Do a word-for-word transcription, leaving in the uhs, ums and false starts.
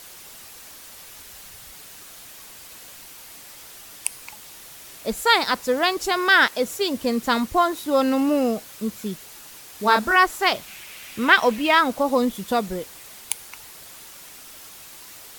Esan atorenchema esi nkentamponsuo no mu nti wabra se ma obia nkọ ho nsutobre